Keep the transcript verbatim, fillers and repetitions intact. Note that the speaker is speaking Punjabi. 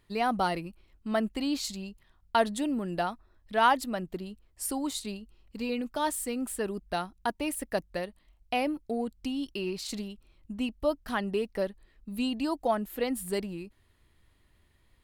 ਮਾਮਲਿਆਂ ਬਾਰੇ ਮੰਤਰੀ ਸ਼੍ਰੀ ਅਰਜੁਨ ਮੁੰਡਾ, ਰਾਜ ਮੰਤਰੀ ਸੁਸ਼੍ਰੀ ਰੇਣੂਕਾ ਸਿੰਘ ਸਰੂਤਾ ਅਤੇ ਸਕੱਤਰ, ਐੱਮ ਓ ਟੀ ਏ ਸ਼੍ਰੀ ਦੀਪਕ ਖਾਂਡੇਕਰ ਵੀਡੀਓ ਕਾਨਫ਼ਰੰਸ ਜ਼ਰੀਏ